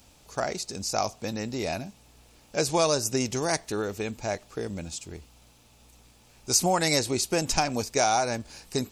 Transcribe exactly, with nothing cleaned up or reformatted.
Christ in South Bend, Indiana, as well as the director of Impact Prayer Ministry. This morning, as we spend time with God, I'm con-